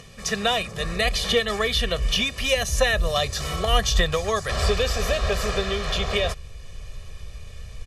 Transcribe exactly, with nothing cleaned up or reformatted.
Tonight, the next generation of G P S satellites launched into orbit. So this is it. This is the new G P S.